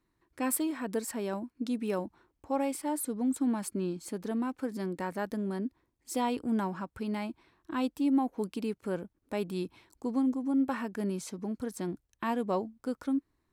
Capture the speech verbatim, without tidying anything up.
गासै हादोरसायाव गिबियाव फरायसा सुबुं समाजनि सोद्रोमाफोरजों दाजादोंमोन, जाय उनाव हाबफैनाय आइटि मावख'गिरिफोर बायदि गुबुन गुबुन बाहागोनि सुबुंफोरजों आरोबाव गोख्रों